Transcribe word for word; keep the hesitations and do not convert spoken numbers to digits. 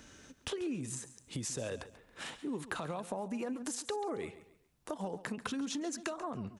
Please, he said. You have cut off all the end of the story. The whole conclusion is gone.